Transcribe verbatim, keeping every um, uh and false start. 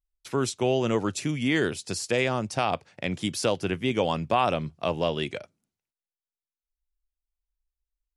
First goal in over two years to stay on top and keep Celta de Vigo on bottom of La Liga.